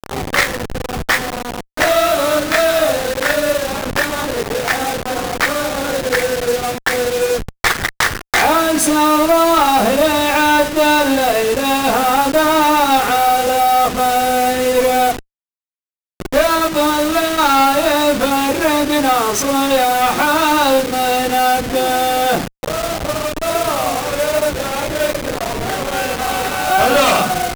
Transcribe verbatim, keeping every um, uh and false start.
صياح المنبه